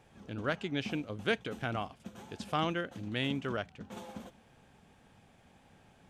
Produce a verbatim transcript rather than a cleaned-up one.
in recognition of Victor Panoff, its founder and main director.